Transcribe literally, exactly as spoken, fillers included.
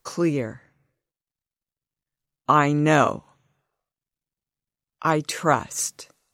clear. I know. I trust.